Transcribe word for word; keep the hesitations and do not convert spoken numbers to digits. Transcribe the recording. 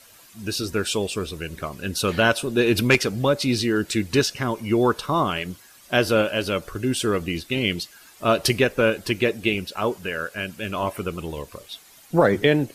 this is their sole source of income. And so that's what it makes it much easier to discount your time as a as a producer of these games uh, to get the to get games out there and, and offer them at a lower price. Right. And